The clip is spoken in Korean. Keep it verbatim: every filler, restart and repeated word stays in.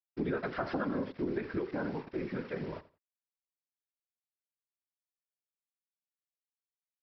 우리가 딱 사천하면 없이 좋은데 그렇게 하는 것들이 결정인 것 같아요.